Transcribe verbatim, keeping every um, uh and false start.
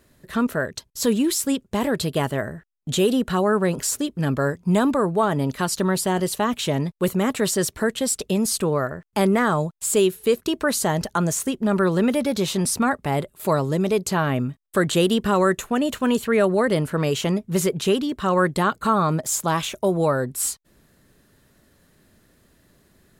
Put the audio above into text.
comfort, so you sleep better together. J D Power ranks Sleep Number number one in customer satisfaction with mattresses purchased in-store. And now, save fifty percent on the Sleep Number Limited Edition Smart Bed for a limited time. For J D Power twenty twenty-three award information, visit j d power dot com slash awards.